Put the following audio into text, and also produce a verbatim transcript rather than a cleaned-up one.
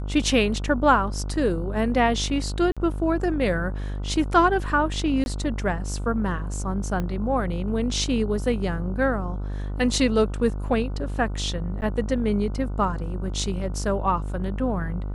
She changed her blouse, too, and as she stood before the mirror, she thought of how she used to dress for Mass on Sunday morning when she was a young girl, and she looked with quaint affection at the diminutive body which she had so often adorned.